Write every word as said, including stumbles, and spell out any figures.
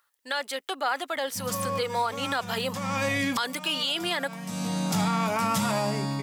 నా జట్టు బాధపడాల్సి వస్తుందేమో అని నా భయం. అందుకే ఏమీ అనకు.